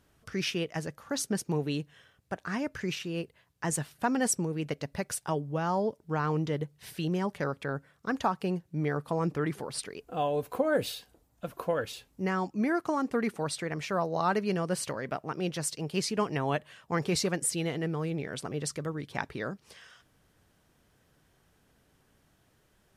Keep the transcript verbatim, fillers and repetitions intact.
appreciate as a Christmas movie, but I appreciate as a feminist movie that depicts a well-rounded female character. I'm talking Miracle on thirty-fourth Street. Oh, of course. Of course. Now, Miracle on thirty-fourth Street, I'm sure a lot of you know the story, but let me just, in case you don't know it, or in case you haven't seen it in a million years, let me just give a recap here.